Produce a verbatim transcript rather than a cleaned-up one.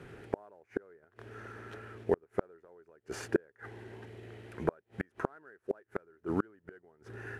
spot I'll show you, where the feathers always like to stick. But these primary flight feathers, the really big ones,